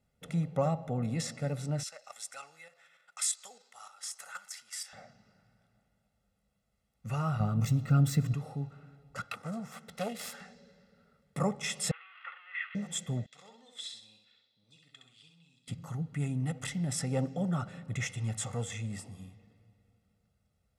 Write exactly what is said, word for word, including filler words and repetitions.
Prudký plápol jisker vznese a vzdaluje a stoupá, ztrácí se. Váhám, říkám si v duchu, tak mluv, ptej se. Proč celý úctou promluv s ní? Nikdo jiný ti krůpěj nepřinese, jen ona, když ti něco rozžízní.